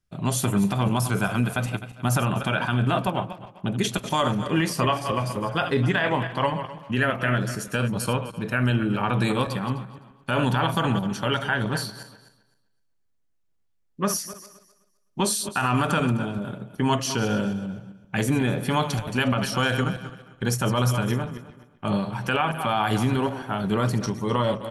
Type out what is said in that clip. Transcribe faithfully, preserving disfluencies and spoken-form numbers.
نص في المنتخب المصري زي حمدي فتحي مثلا او طارق حامد؟ لا طبعا. ما تجيش تقارن تقول لي صلاح صلاح صلاح، لا دي لعيبه محترمه، دي لعيبه بتعمل اسيستات باصات بتعمل عرضيات يا عم، فاهم؟ وتعالى قارن، مش هقول لك حاجه بس. بس بص انا عامه آه، في ماتش آه، عايزين في ماتش هتلعب بعد شويه كده، كريستال بالاس تقريبا، اه هتلعب، فعايزين نروح آه، دلوقتي نشوفه، ايه رايك؟